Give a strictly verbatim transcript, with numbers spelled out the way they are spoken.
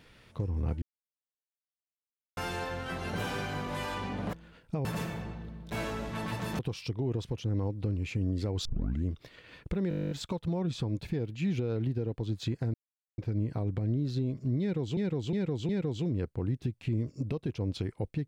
koronavírus. Oto szczegóły rozpoczynamy od doniesień z Australii. Premier Scott Morrison twierdzi, że lider opozycji Anthony Albanese nie rozumie, rozumie, rozumie, rozumie polityki dotyczącej opieki